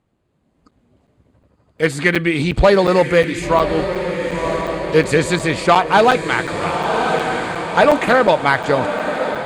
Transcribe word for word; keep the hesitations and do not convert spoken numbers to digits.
It's going to be, he played a little bit, he struggled. It's, this is his shot. I like Mac. I don't care about Mac Jones.